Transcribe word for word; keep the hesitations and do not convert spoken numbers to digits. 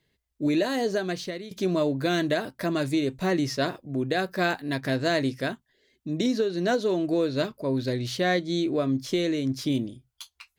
Wilaya za mashariki mwa Uganda kama vile Palisa, Budaka na kadhalika ndizo zinazoongoza kwa uzalishaji wa mchele nchini.